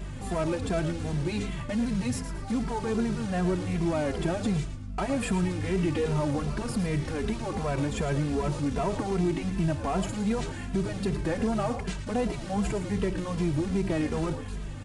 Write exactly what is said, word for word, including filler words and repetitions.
wireless charging mode be, and with this you probably will never need wired charging. I have shown in great detail how OnePlus made thirty watt wireless charging work without overheating in a past video. You can check that one out, but I think most of the technology will be carried over